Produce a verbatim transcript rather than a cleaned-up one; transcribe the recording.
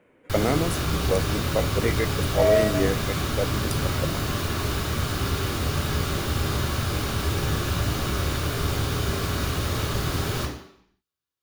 Panama City was incorporated the following year by the Government of Panama.